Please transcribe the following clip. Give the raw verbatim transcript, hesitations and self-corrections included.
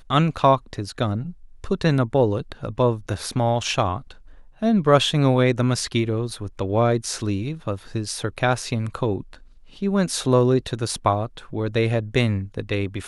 uncocked his gun, put in a bullet above the small shot, and brushing away the mosquitoes with the wide sleeve of his Circassian coat, he went slowly to the spot where they had been the day before.